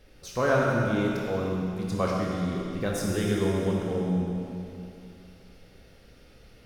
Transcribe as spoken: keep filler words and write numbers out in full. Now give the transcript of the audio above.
Steuern angeht und wie zum Beispiel die, die ganzen Regelungen rund um